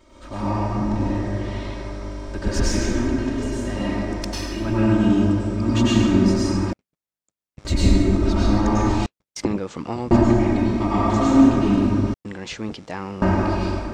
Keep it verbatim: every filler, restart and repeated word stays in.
Because the food is there when we choose to it's gonna go from all to I'm gonna shrink it down.